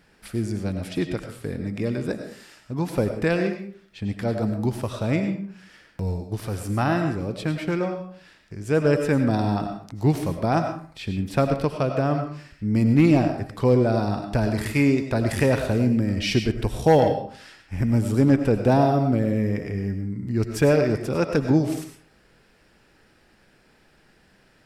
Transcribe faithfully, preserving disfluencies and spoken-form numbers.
הפיזי והנפשי, תכף נגיע לזה. הגוף האתרי, שנקרא גם גוף החיים, או גוף הזמן, זה עוד שם שלו. זה בעצם הגוף הבא שנמצא בתוך האדם, מניע את כל התהליכי, תהליכי החיים שבתוכו, הם מזרים את הדם, יוצר, יוצר את הגוף.